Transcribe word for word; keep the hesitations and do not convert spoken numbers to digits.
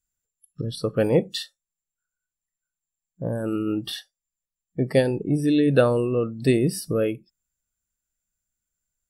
Let's open it, and you can easily download this by